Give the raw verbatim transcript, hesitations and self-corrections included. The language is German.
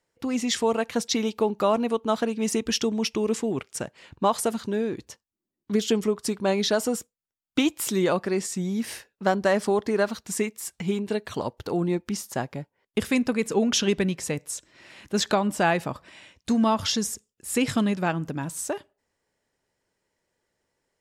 Du isst vorher kein Chili con Carne, wo du nachher irgendwie sieben Stunden musst durchfurzen. Mach's einfach nicht. Wirst du im Flugzeug manchmal auch so ein bisschen aggressiv, wenn der vor dir einfach den Sitz hinten klappt, ohne etwas zu sagen? Ich finde, da gibt es ungeschriebene Gesetze. Das ist ganz einfach. Du machst es sicher nicht während dem Essen.